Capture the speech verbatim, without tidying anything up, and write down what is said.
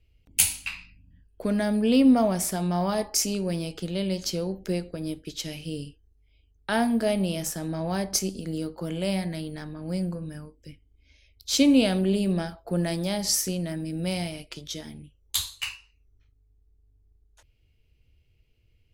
Kuna mlima wa samawati wenye kilele cheupe kwenye picha hii. Anga ni ya samawati iliyokolea na ina mawingu meupe. Chini ya mlima kuna nyasi na mimea ya kijani.